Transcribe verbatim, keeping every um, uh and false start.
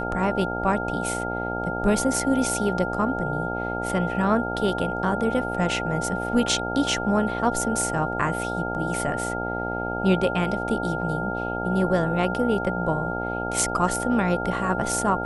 private parties, the persons who received the company send round cake and other refreshments, of which each one helps himself as he pleases. Near the end of the evening, in a well-regulated ball, it is customary to have a sup